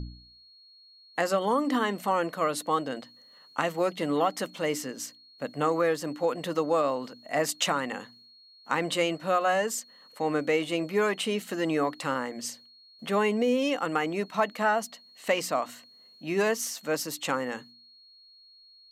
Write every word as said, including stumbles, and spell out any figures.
As a long-time foreign correspondent, I've worked in lots of places, but nowhere as important to the world as China. I'm Jane Perlez, former Beijing bureau chief for the New York Times. Join me on my new podcast, Face Off, U S versus China.